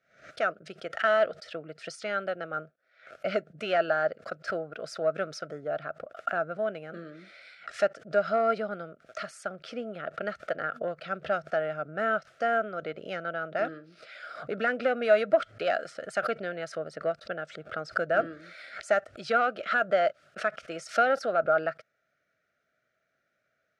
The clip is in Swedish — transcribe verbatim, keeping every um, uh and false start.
Vilket är otroligt frustrerande när man delar kontor och sovrum som vi gör här på övervåningen. Mm. För att då hör jag honom tassa omkring här på nätterna. Och han pratar, jag har möten och det är det ena och det andra. Mm. Och ibland glömmer jag ju bort det. Särskilt nu när jag sover så gott med den här flygplanskudden. Mm. Så att jag hade faktiskt, för att sova bra, lagt